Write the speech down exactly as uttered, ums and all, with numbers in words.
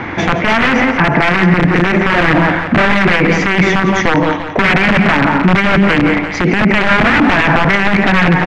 sociales a través del teléfono nueve seis ocho cuarenta veinte setenta y uno para poder canalizar